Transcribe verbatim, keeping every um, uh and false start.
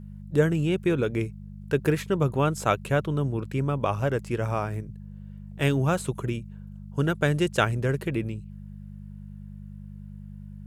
ॼणु इएं पियो लॻे त कृष्ण भॻवान साक्षात उन मूर्तीअ मां ॿाहिरि अची रहा आहिनि ऐं उहा सुखड़ी हुन पंहिंजे चाहींदड़ खे ॾिनी।